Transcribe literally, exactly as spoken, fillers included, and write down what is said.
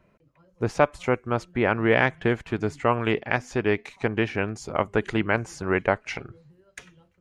The substrate must be unreactive to the strongly acidic conditions of the Clemmensen reduction.